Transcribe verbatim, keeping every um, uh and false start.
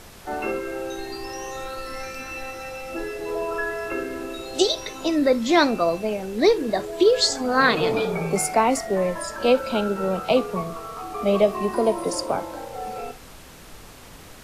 In the jungle, there lived a fierce lion. The sky spirits gave Kangaroo an apron made of eucalyptus bark.